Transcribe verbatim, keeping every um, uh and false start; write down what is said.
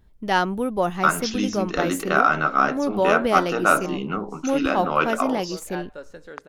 দামবোৰ বঢ়াইছে বুলি গম পাইছিলোঁ। মোৰ বৰ বেয়া লাগিছিল। মোৰ ঠগ খোৱা যেন লাগিছিল।